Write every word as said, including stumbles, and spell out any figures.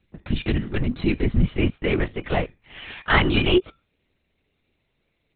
because you're going to be running two businesses, theoretically. And you need